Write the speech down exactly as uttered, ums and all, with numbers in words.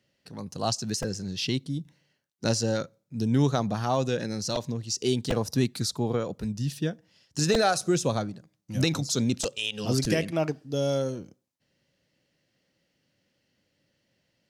want de laatste wedstrijd is een shaky, dat ze de nul gaan behouden en dan zelf nog eens één keer of twee keer scoren op een diefje. Dus ik denk dat Spurs wel gaat winnen. Ja, ik denk ook zo niet zo één nul of twee. Als ik kijk naar de